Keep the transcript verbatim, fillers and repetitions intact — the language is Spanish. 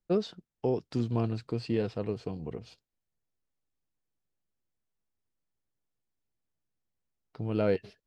¿Dos o tus manos cosidas a los hombros? ¿Cómo la ves?